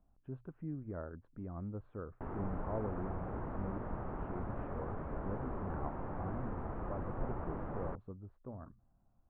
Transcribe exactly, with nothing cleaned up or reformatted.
Just a few yards beyond the surf, being hollowly on the smooth, shady shore, was it now lying by the hopeless swells of the storm.